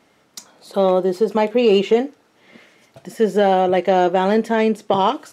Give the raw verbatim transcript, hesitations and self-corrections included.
So this is my creation. This is uh, like a Valentine's box.